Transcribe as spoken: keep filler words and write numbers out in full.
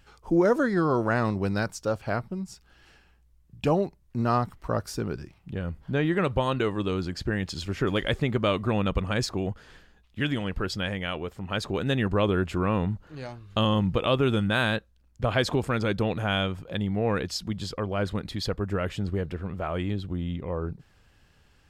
whoever you're around when that stuff happens, don't knock proximity. Yeah. No, you're going to bond over those experiences for sure. Like I think about growing up in high school. You're the only person I hang out with from high school, and then your brother, Jerome. Yeah. Um, but other than that, the high school friends I don't have anymore, it's we just our lives went in two separate directions. We have different values. We are